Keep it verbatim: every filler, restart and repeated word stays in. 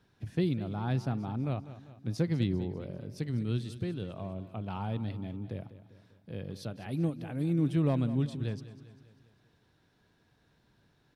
caféen og lege sammen med andre, men så kan vi jo øh, så kan vi mødes i spillet og, og lege med hinanden der. Øh, så der er ikke no, der er ikke nogen tvivl om, at multiplayer